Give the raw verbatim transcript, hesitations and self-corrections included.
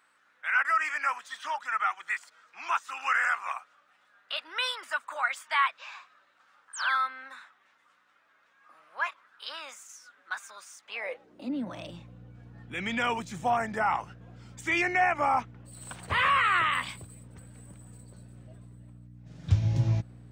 And I don't even know what you're talking about with this muscle whatever. It means, of course, that... Um... What is muscle spirit, anyway? Let me know what you find out. See you never! Ah!